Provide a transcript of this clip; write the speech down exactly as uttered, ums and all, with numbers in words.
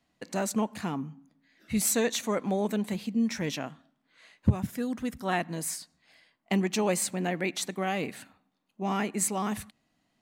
that does not come, who search for it more than for hidden treasure, who are filled with gladness and rejoice when they reach the grave. Why is life